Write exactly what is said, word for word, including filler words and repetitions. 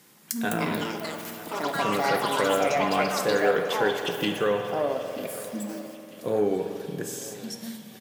Um, it looks like it's a, a monastery or a church cathedral. Oh, this